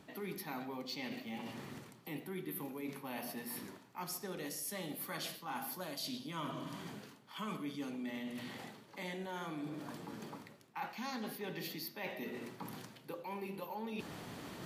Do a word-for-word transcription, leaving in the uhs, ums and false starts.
Three-time world champion in three different weight classes. I'm still that same fresh, fly, flashy, young, hungry young man. And um, I kind of feel disrespected. The only, the only